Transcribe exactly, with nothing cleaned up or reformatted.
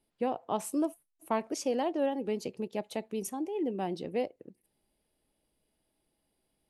Ya, aslında farklı şeyler de öğrendik. Ben hiç ekmek yapacak bir insan değildim bence ve